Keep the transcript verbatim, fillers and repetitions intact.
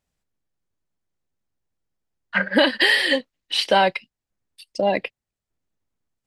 Stark, stark.